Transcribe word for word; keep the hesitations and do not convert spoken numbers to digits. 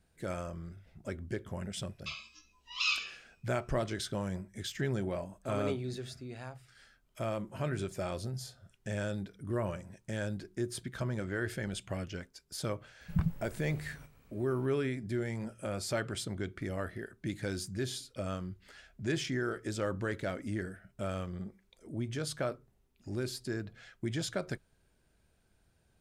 um, like Bitcoin or something. That project's going extremely well. How many uh, users do you have? Um, hundreds of thousands and growing. And it's becoming a very famous project. So I think we're really doing uh, Cypress some good P R here, because this um, this year is our breakout year. Um, we just got listed. We just got the